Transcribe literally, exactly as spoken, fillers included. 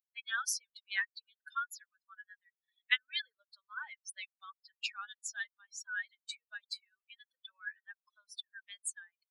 They now seemed to be acting in concert with one another, and really looked alive as they bumped and trotted side by side and two by two in at the door and up close to her bedside.